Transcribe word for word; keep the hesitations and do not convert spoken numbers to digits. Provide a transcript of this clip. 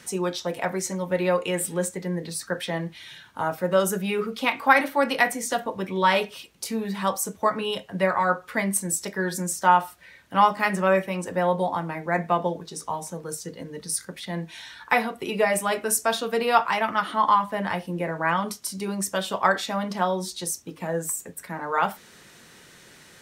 which like every single video is listed in the description. Uh, for those of you who can't quite afford the Etsy stuff but would like to help support me, there are prints and stickers and stuff and all kinds of other things available on my Redbubble, which is also listed in the description. I hope that you guys like this special video. I don't know how often I can get around to doing special art show and tells just because it's kind of rough.